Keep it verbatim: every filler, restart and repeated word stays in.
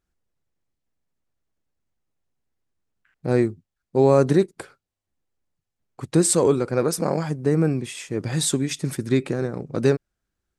ايوه. هو دريك، كنت لسه اقول لك انا بسمع واحد دايما مش بحسه بيشتم في دريك يعني، او دايما